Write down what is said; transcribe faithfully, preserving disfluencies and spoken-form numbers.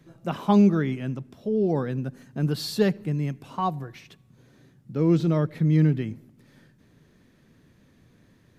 the hungry and the poor and the, and the sick and the impoverished, those in our community.